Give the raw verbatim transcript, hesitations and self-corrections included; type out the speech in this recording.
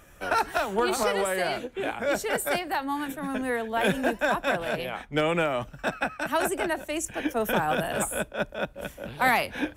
Work my way saved, out. Yeah. You should have saved that moment from when we were lighting you properly. Yeah. No, no. How is he going to Facebook profile this? All right.